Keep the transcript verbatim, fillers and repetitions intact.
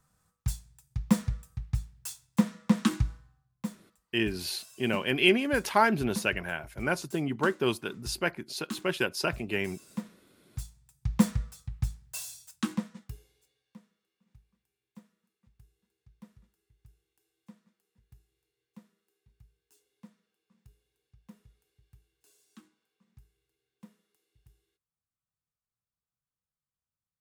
is, you know, and, and even at times in the second half. And that's the thing, you break those, the, the spec, especially that second game.